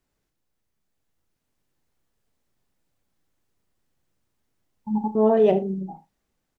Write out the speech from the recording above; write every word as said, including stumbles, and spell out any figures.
Oh ya.